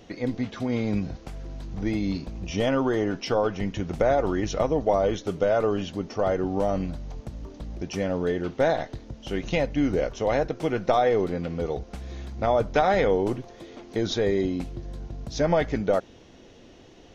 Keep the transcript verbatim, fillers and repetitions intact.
in between the generator charging to the batteries, otherwise the batteries would try to run the generator back. So you can't do that. So I had to put a diode in the middle. Now a diode is a semiconductor